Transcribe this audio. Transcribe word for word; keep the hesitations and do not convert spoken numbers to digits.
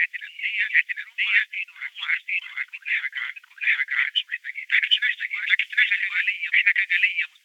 عارفين وهم عارفين وعارفين كل حاجه عن كل حاجه عن مش محتاجين احنا مش محتاجين لكن في نفس الوقت احنا كجاليه